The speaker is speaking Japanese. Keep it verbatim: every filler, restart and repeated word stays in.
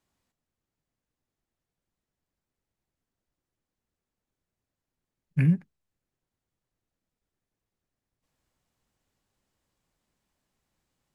ん